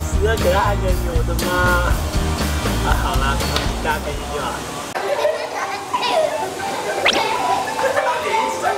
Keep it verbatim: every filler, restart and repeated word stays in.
十二个按钮，我的妈！啊，好啦，大家开心就好。